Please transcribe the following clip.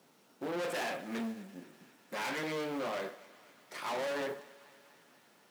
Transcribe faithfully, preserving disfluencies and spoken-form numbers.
What was that? Maddening or tower